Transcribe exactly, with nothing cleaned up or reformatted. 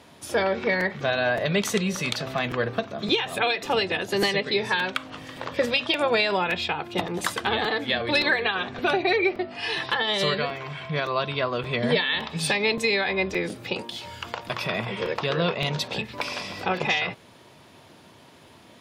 So here. But uh, it makes it easy to find where to put them. Yes, so. oh, it totally does. And then Super if you easy. have, because we give away a lot of Shopkins. Yeah, um, yeah we believe do. it or not. um, so we're going, we got a lot of yellow here. Yeah, so I'm going to do, I'm going to do pink. Okay, yellow and pink. Okay.